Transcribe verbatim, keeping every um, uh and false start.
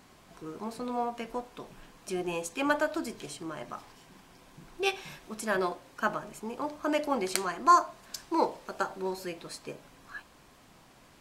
もうそのままペコッと充電してまた閉じてしまえば、でこちらのカバーですねをはめ込んでしまえばもうまた防水として